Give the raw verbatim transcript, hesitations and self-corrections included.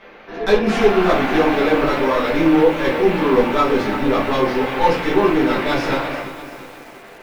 A ilusión dunha afición que lembra co organismo e cun prolongado e sentir aplauso os que volven a casa